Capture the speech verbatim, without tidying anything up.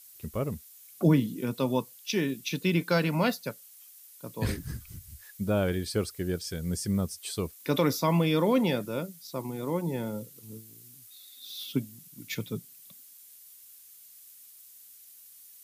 Каким паром? Ой, это вот четыре ка ремастер, который... Да, режиссерская версия на семнадцать часов. Который самая ирония, да? Самая ирония... Суть... Что-то...